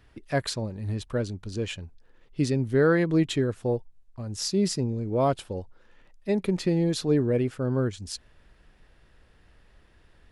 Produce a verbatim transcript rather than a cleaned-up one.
excellent in his present position. He's invariably cheerful, unceasingly watchful, and continuously ready for emergency.